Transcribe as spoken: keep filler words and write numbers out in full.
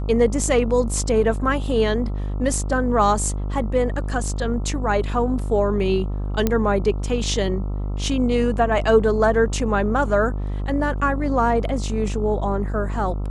In the disabled state of my hand, Miss Dunross had been accustomed to write home for me under my dictation. She knew that I owed a letter to my mother and that I relied as usual on her help.